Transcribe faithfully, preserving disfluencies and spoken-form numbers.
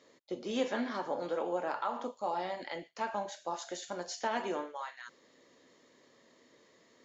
De dieven hawwe ûnder oare autokaaien en tagongspaskus fan it stadion meinaam.